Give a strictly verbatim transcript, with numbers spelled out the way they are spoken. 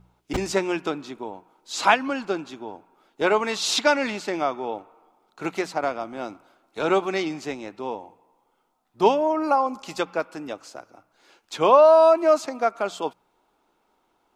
인생을 던지고 삶을 던지고 여러분의 시간을 희생하고 그렇게 살아가면 여러분의 인생에도 놀라운 기적 같은 역사가 전혀 생각할 수 없